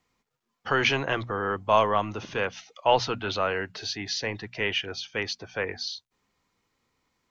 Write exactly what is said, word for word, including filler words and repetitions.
Persian Emperor Bahram the Fifth also desired to see Saint Acacius face to face.